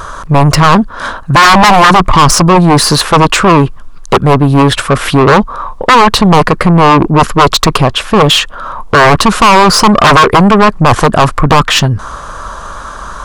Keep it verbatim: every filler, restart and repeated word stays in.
Meantime, there are many other possible uses for the tree. It may be used for fuel, or to make a canoe with which to catch fish, or to follow some other indirect method of production.